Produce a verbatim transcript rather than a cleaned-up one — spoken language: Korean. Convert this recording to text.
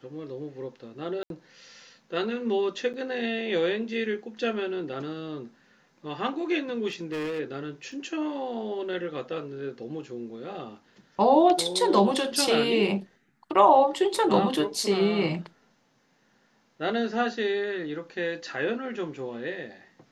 정말 너무 부럽다. 나는 나는 뭐 최근에 여행지를 꼽자면은 나는 어, 한국에 있는 곳인데 나는 춘천에를 갔다 왔는데 너무 좋은 거야. 어, 춘천 너 너무 춘천 아니? 좋지. 그럼, 춘천 너무 아, 좋지. 그렇구나. 나는 사실 이렇게 자연을 좀 좋아해.